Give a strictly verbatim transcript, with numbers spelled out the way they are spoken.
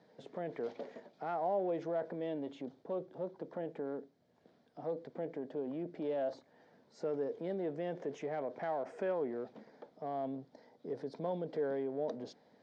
this printer, I always recommend that you put, hook the printer, hook the printer to a U P S, so that in the event that you have a power failure, um, if it's momentary, it won't just